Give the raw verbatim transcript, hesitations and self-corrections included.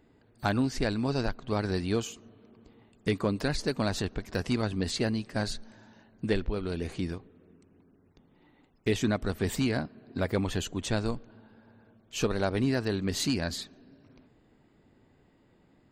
anuncia el modo de actuar de Dios en contraste con las expectativas mesiánicas del pueblo elegido. Es una profecía, la que hemos escuchado, sobre la venida del Mesías,